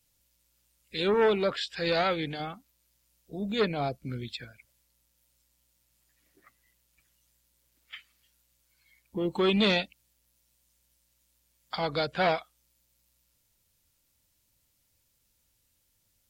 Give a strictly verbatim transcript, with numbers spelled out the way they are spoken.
એવો લક્ષ થયા વિના ઉગે ના આત્મવિચાર. કોઈ કોઈને આ ગાથા